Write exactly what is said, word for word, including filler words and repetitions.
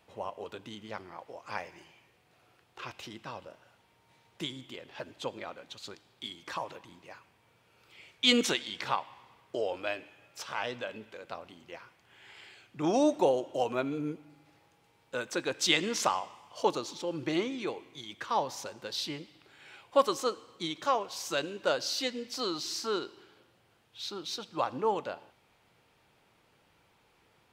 哇，我的力量啊，我爱你。他提到的第一点很重要的就是倚靠的力量，因着倚靠，我们才能得到力量。如果我们呃这个减少，或者是说没有倚靠神的心，或者是倚靠神的心智是是是软弱的，